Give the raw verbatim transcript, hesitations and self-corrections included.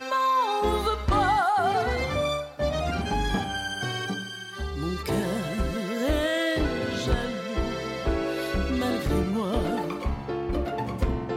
m'en veux pas. Mon cœur est jaloux malgré moi.